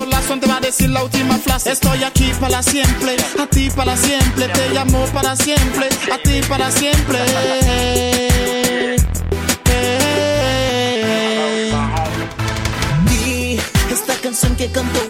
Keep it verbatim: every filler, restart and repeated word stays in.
La son te va a decir la última frase. Estoy aquí para siempre, a ti para siempre. Te llamo para siempre, a ti para siempre. Di esta canción que canto